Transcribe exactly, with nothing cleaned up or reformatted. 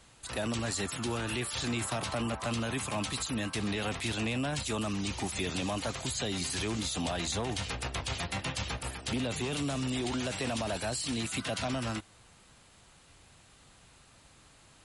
Fidianana izay filoha lefitry ny faritanina Antananarivo rampitso mianty amin'ny era-pirenena eo amin'ny governemanta kosa izy ireo ny zoma izao. Mila verina amin'ny olona tena malagasy ny fitantanana